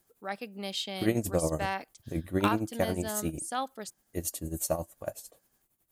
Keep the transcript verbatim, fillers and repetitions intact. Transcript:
recognition, Greensboro, respect, the Greene County optimism, seat, self-respect. is to the southwest.